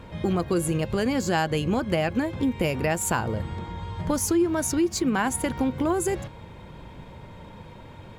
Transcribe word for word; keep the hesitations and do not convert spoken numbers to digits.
Uma cozinha planejada e moderna integra a sala. Possui uma suíte master com closet